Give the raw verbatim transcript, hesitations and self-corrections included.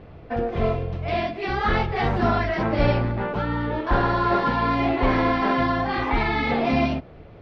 If you like that sort of thing,